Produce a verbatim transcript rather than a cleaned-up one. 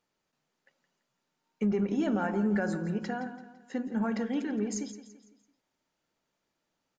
In dem ehemaligen Gasometer finden heute regelmäßig